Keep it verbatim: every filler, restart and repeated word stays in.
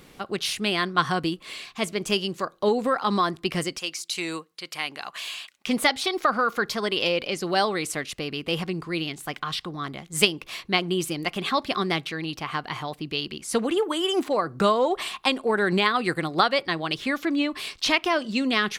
which Schman, my hubby, has been taking for over a month because it takes two to tango. Conception for her fertility aid is well-researched, baby. They have ingredients like ashwagandha, zinc, magnesium that can help you on that journey to have a healthy baby. So what are you waiting for? Go and order now. You're going to love it, and I want to hear from you. Check out unnatural